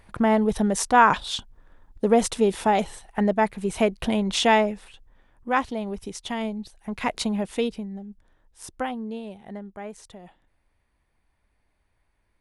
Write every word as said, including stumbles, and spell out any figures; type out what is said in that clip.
a man with a moustache, the rest of his face and the back of his head clean shaved, rattling with his chains and catching her feet in them, sprang near and embraced her.